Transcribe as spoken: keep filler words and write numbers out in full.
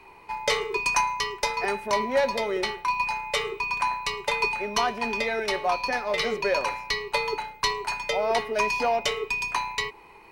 And from here going, imagine hearing about ten of these bells, all playing short